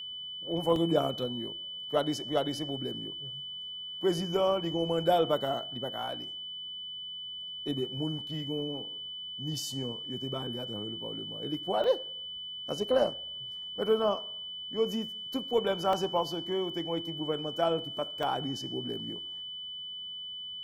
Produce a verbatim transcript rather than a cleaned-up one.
On faut bien entendre yo. Pour adresser problème yo. Président, il a un mandat, il ne peut pas aller. Eh bien, les gens qui ont une mission, ils ont balayé à travers le Parlement. Et il faut aller. Ça, c'est clair. Maintenant, ils dit tout problème, ça, c'est parce que vous avez une équipe gouvernementale qui n'a pas de cas à adresser ces problèmes.